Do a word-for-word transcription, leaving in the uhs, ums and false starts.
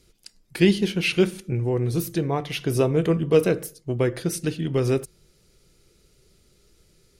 Griechische Schriften wurden systematisch gesammelt und übersetzt, wobei christliche Übersetzungen